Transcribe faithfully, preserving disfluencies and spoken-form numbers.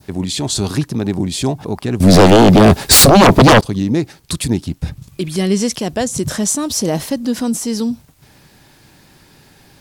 L'évolution, ce rythme d'évolution auquel vous avez, eh bien, souvent, on peut dire, entre guillemets, toute une équipe. Eh bien, les escapades, c'est très simple, c'est la fête de fin de saison.